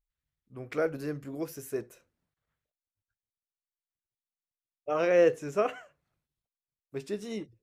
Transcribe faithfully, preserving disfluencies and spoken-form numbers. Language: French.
Donc là, le deuxième plus gros, c'est sept. Arrête, c'est ça? Mais je t'ai dit.